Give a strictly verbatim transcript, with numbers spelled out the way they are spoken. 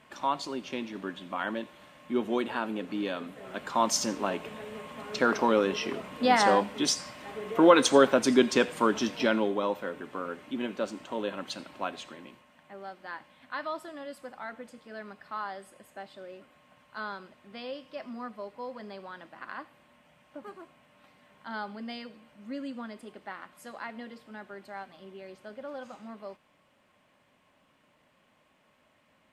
constantly change your bird's environment, you avoid having it be a, a constant like territorial issue. Yeah. And so just for what it's worth, that's a good tip for just general welfare of your bird, even if it doesn't totally one hundred percent apply to screaming. I love that. I've also noticed with our particular macaws especially, um, they get more vocal when they want a bath. um, when they really want to take a bath. So I've noticed when our birds are out in the aviaries, they'll get a little bit more vocal.